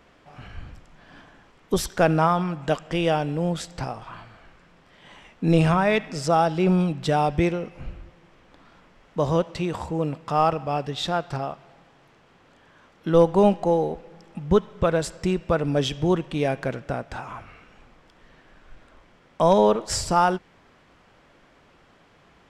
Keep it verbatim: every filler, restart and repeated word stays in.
उसका नाम दकियानूस था। निहायत ज़ालिम जाबिर, बहुत ही खूनखार बादशाह था। लोगों को बुत परस्ती पर मजबूर किया करता था और साल